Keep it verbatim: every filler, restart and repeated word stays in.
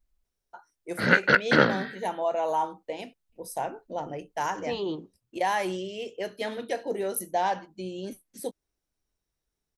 Eu fiquei com minha irmã, que já mora lá há um tempo, sabe? Lá na Itália. Sim. E aí eu tinha muita curiosidade de ir